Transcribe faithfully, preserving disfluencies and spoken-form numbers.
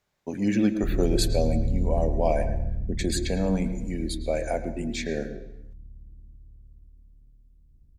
will usually prefer the spelling U R Y, which is generally used by Aberdeenshire.